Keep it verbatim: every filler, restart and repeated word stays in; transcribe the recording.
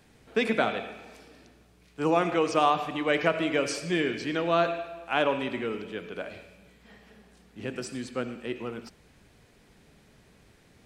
Think about it. The alarm goes off and you wake up and you go, snooze. You know what? I don't need to go to the gym today. You hit the snooze button eight minutes.